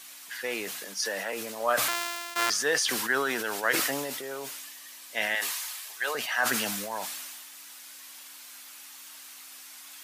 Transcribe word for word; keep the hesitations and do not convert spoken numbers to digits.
faith and say, hey, you know what? Is this really the right thing to do? And really having a moral